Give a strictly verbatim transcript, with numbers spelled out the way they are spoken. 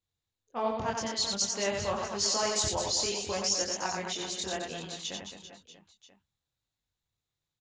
All patterns must therefore have a site swap sequence that averages to an integer.